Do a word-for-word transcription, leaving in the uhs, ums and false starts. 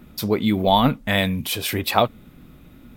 what you want and just reach out.